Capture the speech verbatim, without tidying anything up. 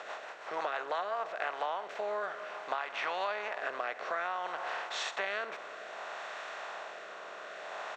whom I love and long for, my joy and my crown, stand